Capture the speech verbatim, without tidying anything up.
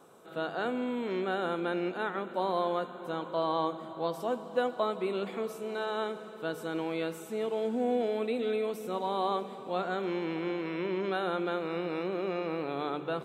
فأما من أعطى واتقى وصدق بالحسنى فسنيسره لليسرى وأما من بخل